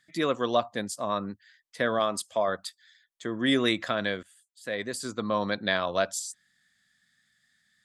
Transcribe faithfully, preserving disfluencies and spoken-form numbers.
deal of reluctance on Tehran's part to really kind of say, this is the moment now, let's